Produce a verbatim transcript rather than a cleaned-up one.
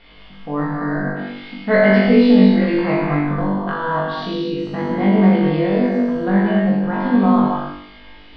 for her. Her education is really quite remarkable. Uh, she spent many, many years learning the Breton law.